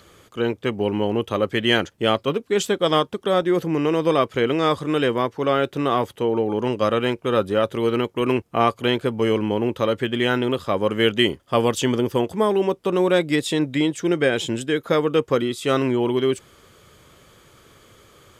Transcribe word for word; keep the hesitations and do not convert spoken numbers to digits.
reňkde bolmagyny talap edýär. Ýatladyp geçsek Azatlyk radiosymundan ozal apreliň ahyryna Liverpool aýatyny awtologlaryň gara reňkli radiator gödenekleriniň ak reňke boýalmagynyň talap edilýändigini habar berdi. Habarçymyzyň soňky maglumatlaryna görä geçen dinç güni beşinji dekabrda polisiýanyň ýol gödäwçi